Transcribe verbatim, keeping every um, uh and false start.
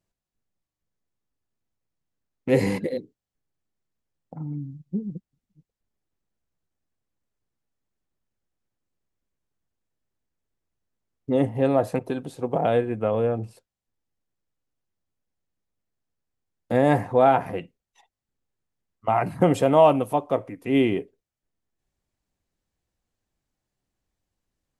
يلا عشان تلبس ربع عادي ده، يلا. اه واحد. معنى مش هنقعد نفكر كتير.